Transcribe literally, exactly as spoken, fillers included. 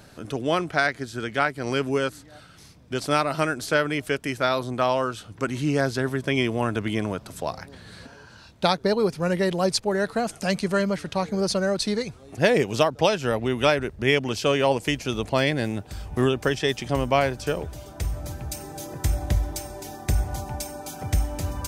into one package that a guy can live with. That's not one hundred seventy thousand dollars, fifty thousand dollars, but he has everything he wanted to begin with to fly. Doc Bailey with Renegade Light Sport Aircraft, thank you very much for talking with us on Aero T V. Hey, it was our pleasure. We were glad to be able to show you all the features of the plane, and we really appreciate you coming by the show.